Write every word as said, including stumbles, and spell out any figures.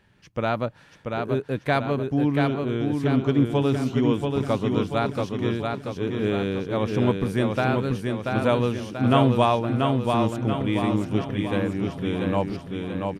Esperava, esperava, uh, acaba por, acaba por uh, ser um bocadinho falacioso por causa das datas, que, uh, elas são apresentadas, mas elas não valem, não valem se cumprirem os dois critérios de novos